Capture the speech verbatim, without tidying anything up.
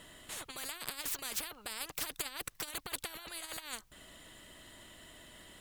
मला आज माझ्या बँक खात्यात कर परतावा मिळाला